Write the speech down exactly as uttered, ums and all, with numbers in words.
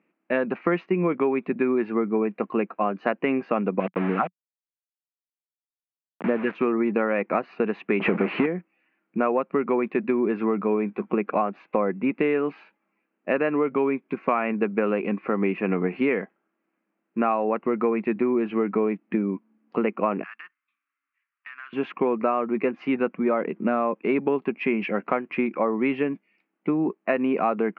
And the first thing we're going to do is we're going to click on settings on the bottom left. Then this will redirect us to this page over here. Now what we're going to do is we're going to click on store details. And then we're going to find the billing information over here. Now what we're going to do is we're going to click on edit. And as you scroll down, we can see that we are now able to change our country or region to any other